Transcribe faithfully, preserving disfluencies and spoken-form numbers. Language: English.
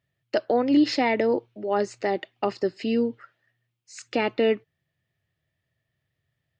The only shadow was that of the few scattered